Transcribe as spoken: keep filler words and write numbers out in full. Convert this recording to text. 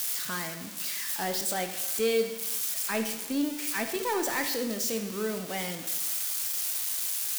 time. Uh, it's just like, did I think I think I was actually in the same room when